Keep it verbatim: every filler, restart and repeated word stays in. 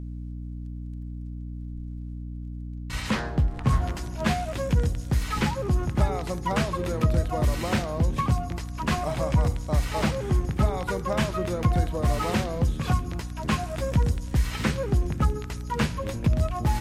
Pounds and pounds of them will taste by the miles. Uh-huh, uh-huh. Pounds and pounds of them will taste by the miles.